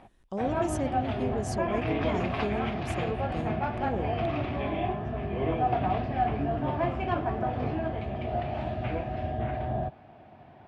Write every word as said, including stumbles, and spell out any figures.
All of a sudden he was awakened by feeling himself being pulled.